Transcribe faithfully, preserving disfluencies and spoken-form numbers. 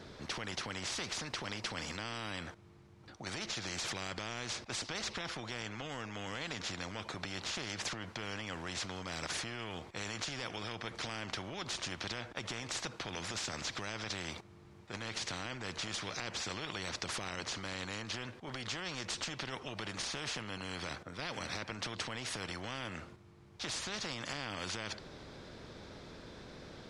in twenty twenty-six and twenty twenty-nine. With each of these flybys, the spacecraft will gain more and more energy than what could be achieved through burning a reasonable amount of fuel, energy that will help it climb towards Jupiter against the pull of the Sun's gravity. The next time that JUICE will absolutely have to fire its main engine will be during its Jupiter orbit insertion maneuver. That won't happen until twenty thirty-one. Just thirteen hours after